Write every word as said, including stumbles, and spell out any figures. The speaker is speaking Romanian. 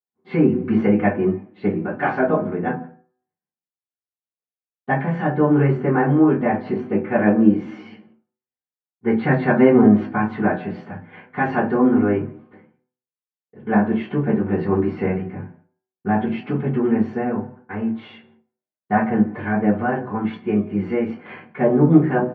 Ce-i biserica din Șelibă? Casa Domnului, da? Dar casa Domnului este mai mult de aceste cărămizi, de ceea ce avem în spațiul acesta. Casa Domnului l-aduci tu pe Dumnezeu în biserică, l-aduci tu pe Dumnezeu aici. Dacă într-adevăr conștientizezi că nu încă